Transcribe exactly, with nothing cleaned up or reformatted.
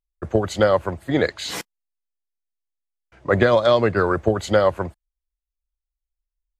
reports now from Phoenix. Miguel Almaguer reports now from